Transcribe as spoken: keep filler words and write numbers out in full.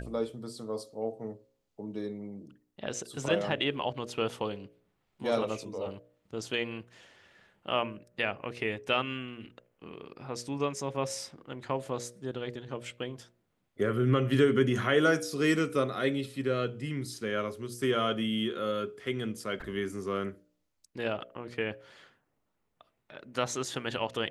vielleicht ein bisschen was brauchen, um den Ja, es zu sind feiern. halt eben auch nur zwölf Folgen, muss Ja, man das dazu stimmt auch. sagen. Deswegen, ähm, ja, okay. Dann äh, hast du sonst noch was im Kopf, was dir direkt in den Kopf springt? Ja, wenn man wieder über die Highlights redet, dann eigentlich wieder Demon Slayer. Das müsste ja die äh, Tengen-Zeit gewesen sein. Ja, okay. Das ist für mich auch direkt